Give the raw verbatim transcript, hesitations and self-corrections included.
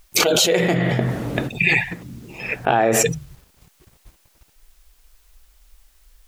Ok. Ah, c'est